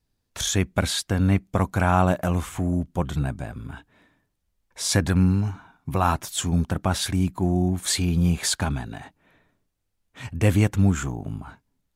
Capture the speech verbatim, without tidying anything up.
Tři prsteny pro krále elfů pod nebem. Sedm vládcům trpaslíků v síních z kamene. Devět mužům.